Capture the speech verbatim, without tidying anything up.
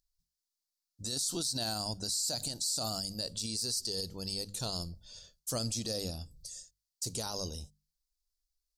This was now the second sign that Jesus did when he had come from Judea to Galilee.